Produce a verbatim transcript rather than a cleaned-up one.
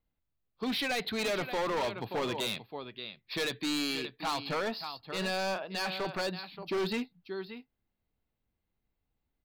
Who should I tweet Who out a photo out of a before, photo the game? before the game? Should it be, should it be Kyle Turris in a in Nashville a Preds Nashville jersey? jersey?